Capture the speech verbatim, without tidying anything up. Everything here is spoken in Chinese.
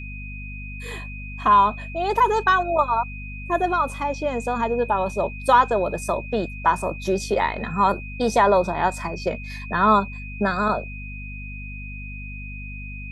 好，因为他在帮我，他在帮我拆线的时候，他就是把我手抓着我的手臂，把手举起来，然后腋下露出来要拆线，然后然后